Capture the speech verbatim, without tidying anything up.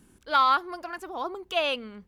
หรอมึงกำลังจะบอกว่ามึงเก่ง